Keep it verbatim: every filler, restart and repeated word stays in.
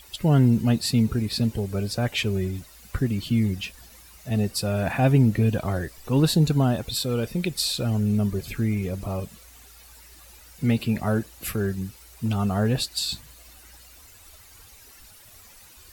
This one might seem pretty simple, but it's actually pretty huge, and it's uh, having good art. Go listen to my episode, I think it's um, number three, about making art for non-artists.